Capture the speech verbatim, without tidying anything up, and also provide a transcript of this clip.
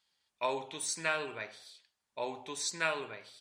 Autosnelweg, Autosnelweg.